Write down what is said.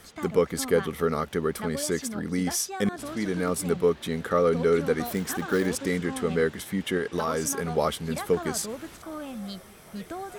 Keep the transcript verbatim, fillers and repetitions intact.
The book is scheduled for an October twenty-sixth release. In his tweet announcing the book, Giancarlo noted that he thinks the greatest danger to America's future lies in Washington's focus